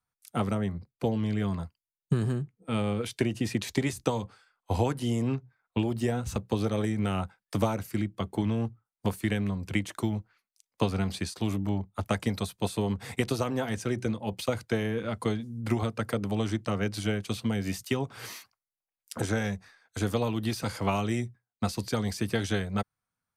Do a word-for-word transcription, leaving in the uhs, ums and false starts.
A vravím, pol milióna. Mm-hmm. štyritisícštyristo hodín ľudia sa pozerali na tvár Filipa Kunu vo firemnom tričku, pozriem si službu a takýmto spôsobom. Je to za mňa aj celý ten obsah, to je ako druhá taká dôležitá vec, že čo som aj zistil, že, že veľa ľudí sa chváli na sociálnych sieťach, že na